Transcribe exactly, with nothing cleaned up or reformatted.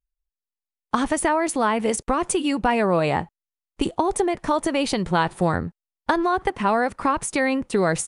Office Hours Live is brought to you by Aroya, the ultimate cultivation platform. Unlock the power of crop steering through our